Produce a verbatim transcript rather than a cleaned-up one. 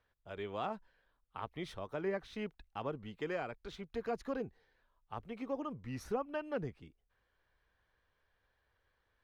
আরে বাহ! আপনি সকালে এক শিফট আবার বিকেলে আরেকটা শিফটে কাজ করেন। আপনি কি কখনো বিশ্রাম নেন না নাকি?